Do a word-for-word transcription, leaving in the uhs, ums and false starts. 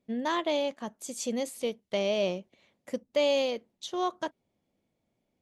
옛날에 같이 지냈을 때 그때 추억 같은